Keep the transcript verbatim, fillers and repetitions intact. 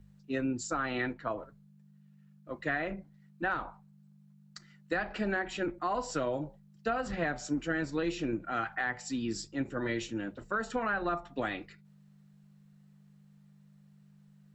in cyan color. Okay? Now, that connection also does have some translation uh, axes information in it. The first one I left blank.